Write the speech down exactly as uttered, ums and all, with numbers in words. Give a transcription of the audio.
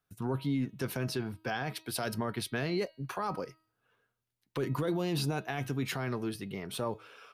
rookie defensive backs besides Marcus May? Yeah, probably. But Greg Williams is not actively trying to lose the game. So